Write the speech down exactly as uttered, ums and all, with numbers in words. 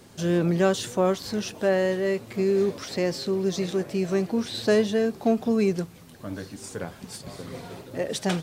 Os melhores esforços para que o processo legislativo em curso seja concluído. Quando é que isso será? Estamos